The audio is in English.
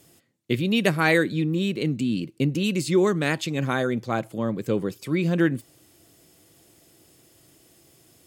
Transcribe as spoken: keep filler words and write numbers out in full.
If you need to hire, you need Indeed. Indeed is your matching and hiring platform with over three hundred